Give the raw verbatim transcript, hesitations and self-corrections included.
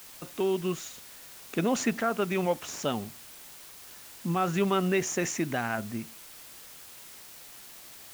a todos que não se trata de uma opção, mas de uma necessidade.